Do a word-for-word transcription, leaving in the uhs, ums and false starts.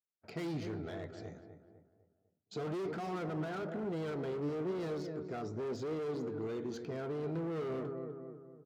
Cajun accent. So do you call it American? Yeah, maybe it is, because this is the greatest county in the world.